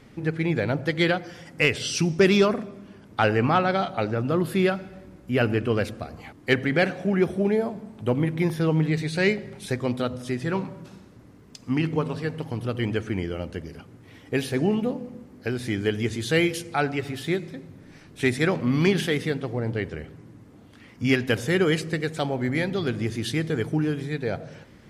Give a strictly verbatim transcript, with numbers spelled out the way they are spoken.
Definida en Antequera es superior al de Málaga, al de Andalucía y al de toda España. El primer julio-junio dos mil quince dos mil dieciséis se, se hicieron mil cuatrocientos contratos indefinidos en Antequera. El segundo, es decir, del dieciséis al diecisiete, se hicieron mil seiscientos cuarenta y tres. Y el tercero, este que estamos viviendo, del diecisiete de julio del diecisiete a